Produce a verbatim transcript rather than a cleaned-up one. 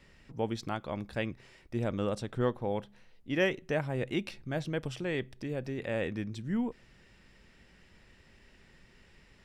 hvor vi snakker omkring det her med at tage kørekort. I dag, der har jeg ikke Mads med på slæb. Det her, det er et interview.